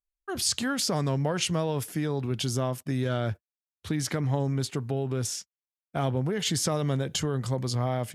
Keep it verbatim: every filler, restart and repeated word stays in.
obscure song though, Marshmallow Field, which is off the uh, Please Come Home, Mister Bulbous album. We actually saw them on that tour in Columbus, Ohio